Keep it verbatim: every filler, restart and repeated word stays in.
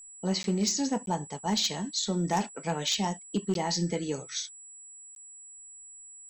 Les finestres de planta baixa són d'arc rebaixat i pilars interiors.